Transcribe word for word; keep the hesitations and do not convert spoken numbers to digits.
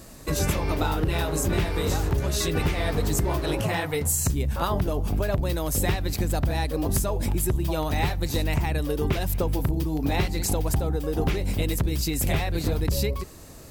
Talk about now is marriage. Pushing the carriage and sparkling carrots. Yeah, I don't know, but I went on savage cause I bag them up so easily on average. And I had a little leftover voodoo magic, so I stirred a little bit and this bitch is cabbage. Yo, the chick